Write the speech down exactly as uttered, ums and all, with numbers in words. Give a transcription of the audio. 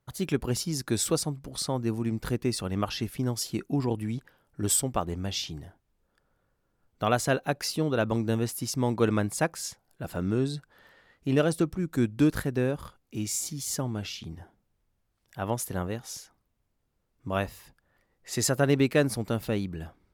L'article précise que soixante pour cent des volumes traités sur les marchés financiers aujourd'hui le sont par des machines. Dans la salle action de la banque d'investissement Goldman Sachs, la fameuse, il ne reste plus que deux traders et six cents machines. Avant, c'était l'inverse. Bref, ces satanés bécanes sont infaillibles.